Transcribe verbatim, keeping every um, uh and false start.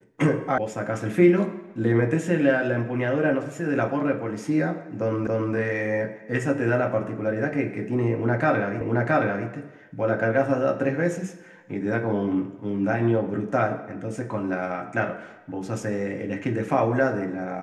Vos sacás el filo, le metés en la, la empuñadura, no sé si de la porra de policía, donde, donde esa te da la particularidad que, que tiene una carga, ¿viste? Una carga, ¿viste? Vos la cargas a, a tres veces y te da como un, un daño brutal. Entonces con la, claro, vos usás eh, el skill de Faula de la,